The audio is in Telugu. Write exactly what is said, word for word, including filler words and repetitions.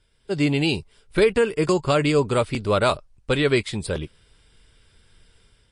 దీనిని ఫేటల్ ఎకోకార్డియోగ్రఫీ ద్వారా పర్యవేక్షించాలి.